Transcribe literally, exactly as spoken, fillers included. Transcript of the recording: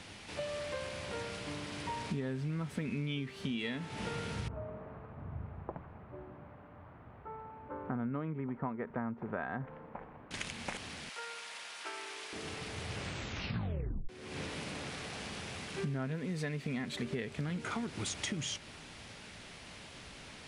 Yeah, there's nothing new here. And annoyingly we can't get down to there. No, I don't think there's anything actually here. Can I... The current was too...